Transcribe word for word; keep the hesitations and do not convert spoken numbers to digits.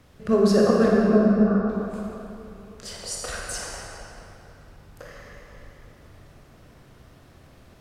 Pouze obranu. Jsem ztracená.